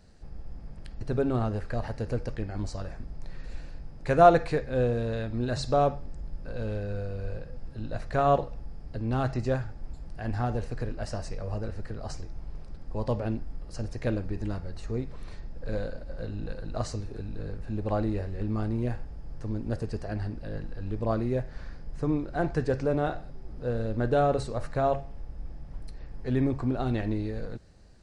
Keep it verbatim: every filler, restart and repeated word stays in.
يتبنون هذه الأفكار حتى تلتقي مع مصالحهم. كذلك من الأسباب الأفكار الناتجة عن هذا الفكر الأساسي أو هذا الفكر الأصلي. هو طبعا سنتكلم بإذن الله بعد شوي. الأصل في الليبرالية العلمانية، ثم نتجت عنها الليبرالية، ثم أنتجت لنا مدارس وأفكار اللي منكم الآن يعني